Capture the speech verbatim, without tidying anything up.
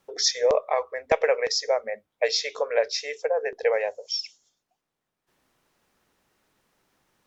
La producció augmenta progressivament, així com la xifra de treballadors.